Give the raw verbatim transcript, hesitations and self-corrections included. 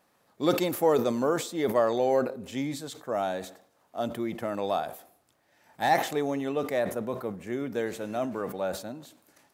looking for the mercy of our Lord Jesus Christ unto eternal life. Actually, when you look at the book of Jude, there's a number of lessons.